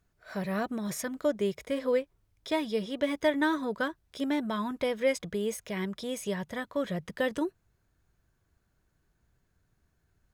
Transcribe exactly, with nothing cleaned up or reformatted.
खराब मौसम को देखते हुए, क्या यही बेहतर न होगा कि मैं माउंट एवरेस्ट बेस कैंप की इस यात्रा को रद्द कर दूँ?